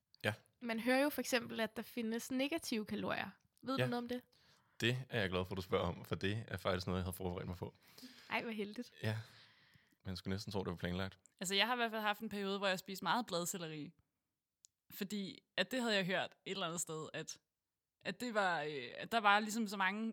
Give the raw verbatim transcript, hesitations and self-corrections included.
Ja. Man hører jo for eksempel, at der findes negative kalorier. Ved ja. du noget om det? Det er jeg glad for, at du spørger om, for det er faktisk noget, jeg havde forberedt mig på. Ej, hvor heldigt. Ja, man skulle næsten tro, det var planlagt. Altså, jeg har i hvert fald haft en periode, hvor jeg spiste meget bladselleri. Fordi at det havde jeg hørt et eller andet sted, at, at, det var, at der var ligesom så mange